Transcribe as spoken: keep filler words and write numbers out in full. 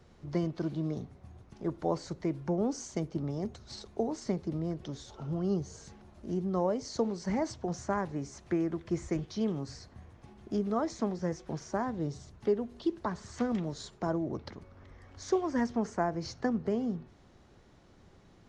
dentro de mim. Eu posso ter bons sentimentos ou sentimentos ruins. E nós somos responsáveis pelo que sentimos e nós somos responsáveis pelo que passamos para o outro. Somos responsáveis também